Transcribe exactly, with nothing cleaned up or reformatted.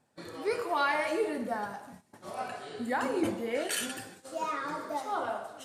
Be quiet, you did that. Yeah, you did. Yeah, I'll do it. Shut up.